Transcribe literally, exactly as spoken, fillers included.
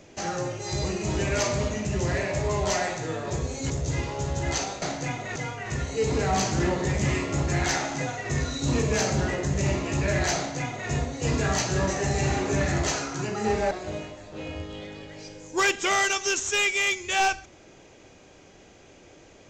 When you get up, leave your hand for a white girl. Get down, girl, and get down. Get down, girl, and get down. Get down, girl, and get down. Let me hear that. Return of the Singing Death.